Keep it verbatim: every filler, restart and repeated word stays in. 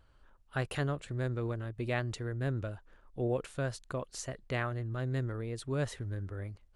I cannot remember when I began to remember, or what first got set down in my memory as worth remembering.